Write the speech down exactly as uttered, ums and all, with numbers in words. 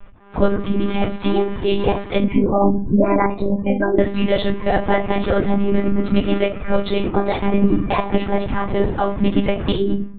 Kollektivität-Team, G F N-Führung, der Leistungsmessung des physischen Körpers durch Unternehmen mit Mikisex Coaching und Academy, Erstgespräch gratis auf mikisex punkt de.